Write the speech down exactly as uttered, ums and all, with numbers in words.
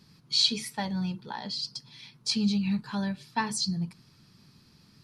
She suddenly blushed, changing her color faster than a